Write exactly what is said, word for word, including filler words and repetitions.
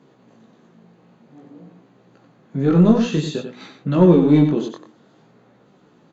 вернувшийся новый выпуск